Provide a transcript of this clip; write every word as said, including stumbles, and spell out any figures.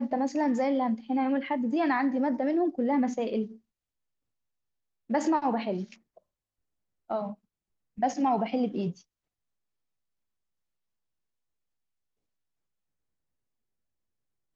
مادة مثلا زي اللي همتحنها يوم الأحد دي، أنا عندي مادة منهم كلها مسائل، بسمع وبحل. اه، بسمع وبحل بإيدي.